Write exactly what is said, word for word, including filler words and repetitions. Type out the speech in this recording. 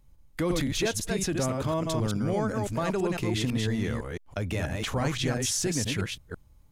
Go to jets pizza dot com to learn more and find a location near you. Again, try Jet's signature